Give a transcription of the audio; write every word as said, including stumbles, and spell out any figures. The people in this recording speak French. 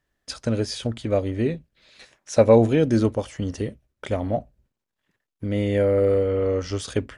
certaine récession qui va arriver. Ça va ouvrir des opportunités, clairement. Mais euh, je serai plus